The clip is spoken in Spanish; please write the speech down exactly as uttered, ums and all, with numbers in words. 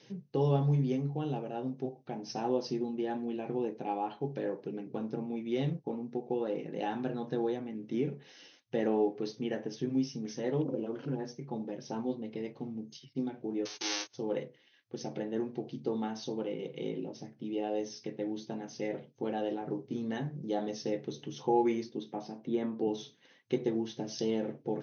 Todo va muy bien, Juan. La verdad, un poco cansado. Ha sido un día muy largo de trabajo, pero pues me encuentro muy bien, con un poco de, de hambre, no te voy a mentir. Pero pues mira, te soy muy sincero. De la última vez que conversamos me quedé con muchísima curiosidad sobre, pues aprender un poquito más sobre eh, las actividades que te gustan hacer fuera de la rutina. Llámese, pues tus hobbies, tus pasatiempos, qué te gusta hacer, por